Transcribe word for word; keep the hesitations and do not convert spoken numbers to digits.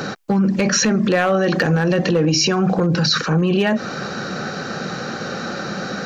un ex empleado del canal de televisión junto a su familia,